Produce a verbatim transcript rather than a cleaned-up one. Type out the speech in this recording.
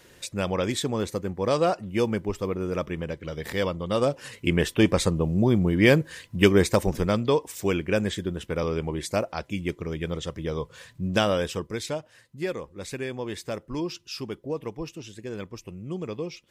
Enamoradísimo de esta temporada. Yo me he puesto a ver desde la primera, que la dejé abandonada, y me estoy pasando muy muy bien. Yo creo que está funcionando. Fue el gran éxito inesperado de Movistar. Aquí yo creo que ya no les ha pillado nada de sorpresa. Hierro, la serie de Movistar Plus, sube cuatro puestos y se queda en el puesto número dos